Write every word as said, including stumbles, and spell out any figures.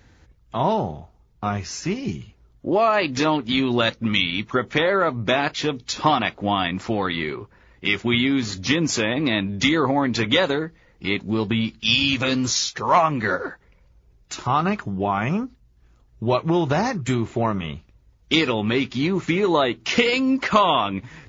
Oh, I see. Why don't you let me prepare a batch of tonic wine for you? If we use ginseng and deerhorn together, it will be even stronger. Tonic wine? What will that do for me? It'll make you feel like King Kong,